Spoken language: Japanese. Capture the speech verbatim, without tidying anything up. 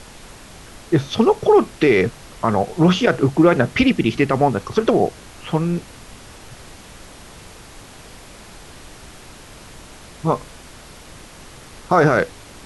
で、その頃って、あの、ロシアとウクライナピリピリしてたもんですか？それとも、そん、は、はいはい。